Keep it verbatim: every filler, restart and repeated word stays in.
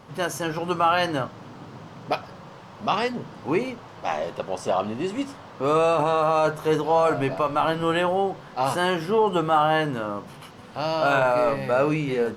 Putain, c'est un jour de marraine. Bah, marraine? Oui. Bah, t'as pensé à ramener des huîtres? Ah, oh, très drôle, ah, mais bah. pas marraine au Léro. Ah. C'est un jour de marraine. Ah, euh, okay. Bah oui. Euh,